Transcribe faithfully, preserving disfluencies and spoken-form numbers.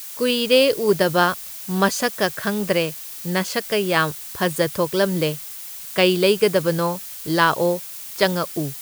ꯀꯨꯏꯔꯦ ꯎꯗꯕ, ꯃꯁꯛꯀ ꯈꯪꯗ꯭ꯔꯦ, ꯅꯁꯛꯀ ꯌꯥꯝ ꯐꯖꯊꯣꯛꯂꯝꯂꯦ, ꯀꯩ ꯂꯩꯒꯗꯕꯅꯣ ꯂꯥꯛꯑꯣ ꯆꯪꯉꯛꯎ꯫